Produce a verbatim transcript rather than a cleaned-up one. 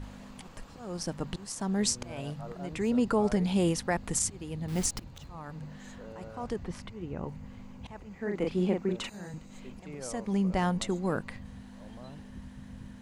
At the close of a blue summer's day, when the dreamy golden haze wrapped the city in a mystic charm, I called at the studio, having heard that he had returned, and was settling down to work.